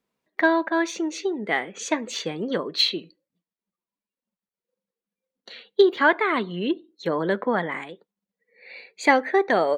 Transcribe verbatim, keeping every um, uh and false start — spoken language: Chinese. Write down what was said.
高高兴兴地向前游去。一条大鱼游了过来，小蝌蚪